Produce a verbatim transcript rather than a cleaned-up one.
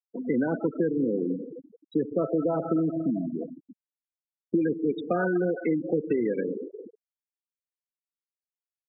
è nato per noi, ci è stato dato un figlio, sulle sue spalle è il potere